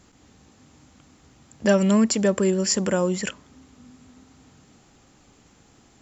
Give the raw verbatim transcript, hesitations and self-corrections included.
давно у тебя появился браузер